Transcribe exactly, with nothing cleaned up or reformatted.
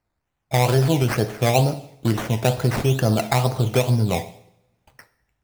En raison de cette forme, ils sont appréciés comme arbres d'ornement.